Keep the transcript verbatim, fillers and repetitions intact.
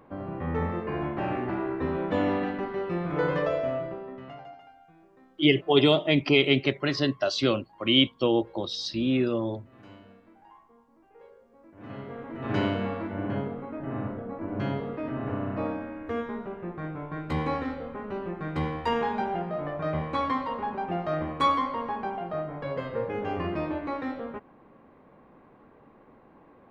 ¿Y el pollo en qué, en qué presentación? ¿Frito, cocido?